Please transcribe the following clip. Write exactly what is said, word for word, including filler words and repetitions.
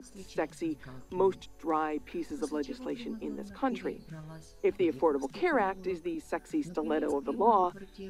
sexy, most dry pieces of legislation in this country. If the Affordable Care Act is the sexy stiletto of the law,